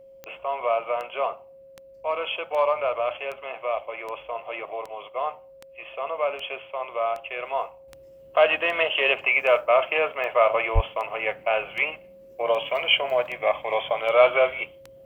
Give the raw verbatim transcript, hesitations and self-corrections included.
استان و زنجان. بارش باران در برخی از محورهای استانهای هرمزگان، سیستان و بلوچستان و کرمان. پدیده مه گرفتگی در برخی از محورهای استانهای قزوین، خراسان شمالی و خراسان رضوی.